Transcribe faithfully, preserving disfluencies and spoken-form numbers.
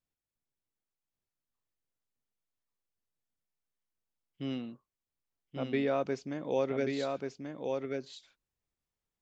हम्म। अभी हम्म। आप इसमें और अभी वेज आप इसमें और वेज